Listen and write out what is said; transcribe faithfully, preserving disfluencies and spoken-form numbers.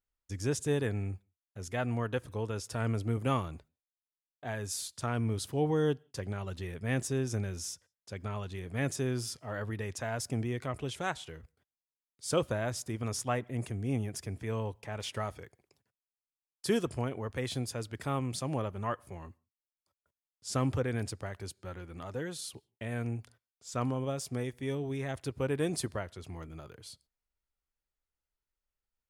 existed and has gotten more difficult as time has moved on. As time moves forward, technology advances, and as technology advances, our everyday tasks can be accomplished faster. So fast, even a slight inconvenience can feel catastrophic, to the point where patience has become somewhat of an art form. Some put it into practice better than others, and some of us may feel we have to put it into practice more than others.